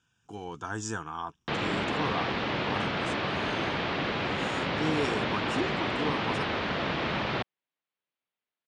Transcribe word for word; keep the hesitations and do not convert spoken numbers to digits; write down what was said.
構大事だよなっていうところがあるんですよね。で、まあ、嗅覚はまさ